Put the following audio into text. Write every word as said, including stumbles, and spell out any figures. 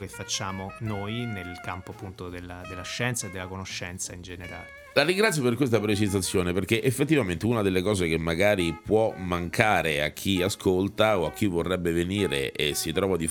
che facciamo noi nel campo appunto della, della scienza e della conoscenza in generale. La ringrazio per questa precisazione, perché effettivamente una delle cose che magari può mancare a chi ascolta o a chi vorrebbe venire e si trova di